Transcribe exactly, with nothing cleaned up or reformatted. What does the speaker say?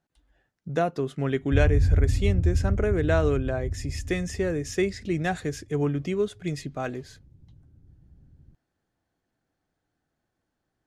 Datos moleculares recientes han revelado la existencia de seis linajes evolutivos principales.